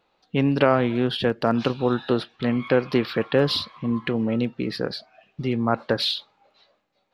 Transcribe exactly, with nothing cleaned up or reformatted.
Indra used a thunderbolt to splinter the fetus into many pieces, the martyrs.